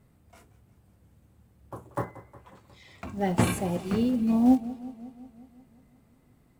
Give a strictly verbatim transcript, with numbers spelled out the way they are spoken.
و سریع و